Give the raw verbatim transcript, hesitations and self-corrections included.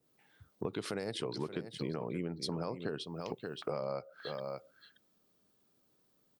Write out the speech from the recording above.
Look at financials. Look, look at, financials. at you know look even at, some, you know, healthcare, some healthcare, some healthcare. Uh, uh,